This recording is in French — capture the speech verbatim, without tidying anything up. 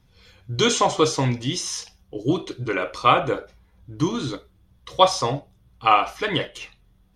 deux cent soixante-dix route de la Prade, douze, trois cents à Flagnac